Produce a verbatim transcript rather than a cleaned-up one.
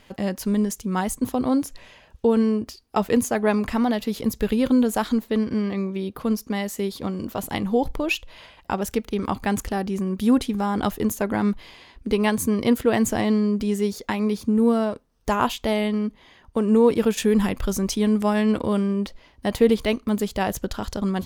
äh, zumindest die meisten von uns. Und auf Instagram kann man natürlich inspirierende Sachen finden, irgendwie kunstmäßig und was einen hochpusht. Aber es gibt eben auch ganz klar diesen Beauty-Wahn auf Instagram mit den ganzen InfluencerInnen, die sich eigentlich nur darstellen und nur ihre Schönheit präsentieren wollen. Und natürlich denkt man sich da als Betrachterin